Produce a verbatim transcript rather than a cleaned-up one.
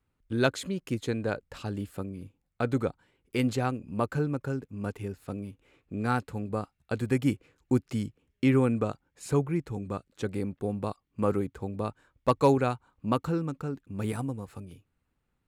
ꯂꯛꯁꯃꯤ ꯀꯤꯆꯟꯗ ꯊꯥꯂꯤ ꯐꯪꯉꯤ ꯑꯗꯨꯒ ꯏꯟꯖꯥꯡ ꯃꯈꯜ ꯃꯈꯜ ꯃꯊꯦꯜ ꯐꯪꯉꯤ ꯉꯥ ꯊꯣꯡꯕ ꯑꯗꯨꯗꯒꯤ ꯎꯇꯤ ꯏꯔꯣꯟꯕ ꯁꯧꯒ꯭ꯔꯤ ꯊꯣꯡꯕ ꯆꯒꯦꯝꯄꯣꯝꯕ ꯃꯔꯣꯏ ꯊꯣꯡꯕ ꯄꯀꯧꯔꯥ ꯃꯈꯜ ꯃꯈꯜ ꯃꯌꯥꯝ ꯑꯃ ꯐꯪꯉꯤ꯫